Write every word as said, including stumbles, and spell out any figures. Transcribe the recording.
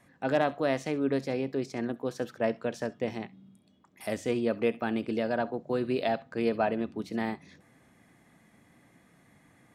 अगर आपको ऐसा ही वीडियो चाहिए तो इस चैनल को सब्सक्राइब कर सकते हैं ऐसे ही अपडेट पाने के लिए। अगर आपको कोई भी ऐप के बारे में पूछना है